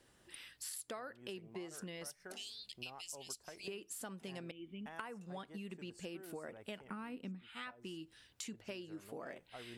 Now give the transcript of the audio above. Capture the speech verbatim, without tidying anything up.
Start a business, not over create something amazing. I want you to be paid for it, and I am happy to pay you for it.